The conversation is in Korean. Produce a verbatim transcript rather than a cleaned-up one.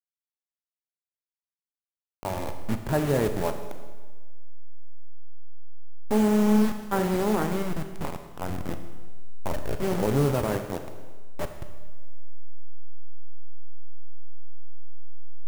어, 이탈리아에서 왔다. 음, 아니요, 아니요. 아, 아니지. 어, 네. 어느 나라에서